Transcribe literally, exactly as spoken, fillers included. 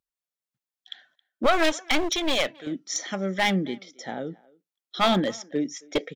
Whereas engineer boots have a rounded toe, harness boots typically